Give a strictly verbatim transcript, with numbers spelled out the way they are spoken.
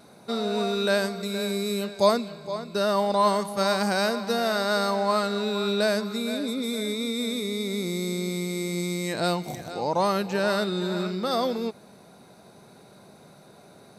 الذي قدر فهدى والذي أخرج المرعى